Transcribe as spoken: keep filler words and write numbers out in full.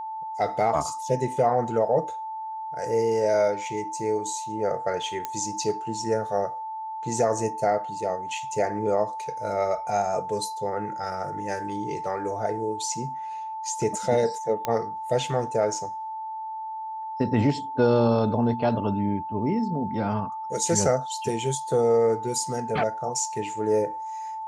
à part. C'est Ah, très différent de l'Europe. Et euh, j'ai été aussi, euh, voilà, j'ai visité plusieurs, euh, plusieurs États, plusieurs villes. J'étais à New York, euh, à Boston, à Miami et dans l'Ohio aussi. C'était très, très, vra- vachement intéressant. c'était juste euh, dans le cadre du tourisme ou bien Euh, C'est tu as... ça, tu- c'était juste euh, deux semaines de vacances que je voulais